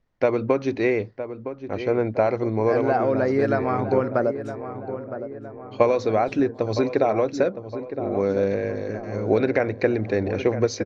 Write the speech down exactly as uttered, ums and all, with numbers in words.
طب البادجت ايه؟ عشان انت عارف الموضوع ده لا برضه بالنسبه قليلة، لي ما هو اليومين جوه دول. البلد. خلاص ابعت لي التفاصيل كده على الواتساب و... ونرجع نتكلم تاني اشوف بس